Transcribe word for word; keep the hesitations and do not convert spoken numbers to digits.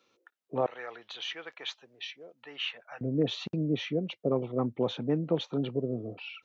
La realització d'aquesta missió deixa a només cinc missions per al reemplaçament dels transbordadors.